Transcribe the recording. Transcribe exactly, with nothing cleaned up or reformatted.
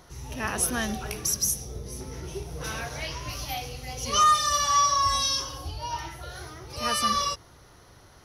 Caslin. Psst, psst. All right, Krisha, you ready? Caslin.